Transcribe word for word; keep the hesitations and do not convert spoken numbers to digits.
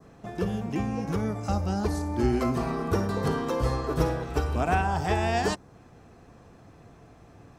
Neither of us do. But I have